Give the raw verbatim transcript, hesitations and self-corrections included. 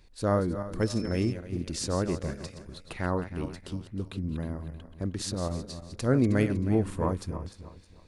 So presently he decided that it was cowardly to keep looking round, and besides, it only made him more frightened.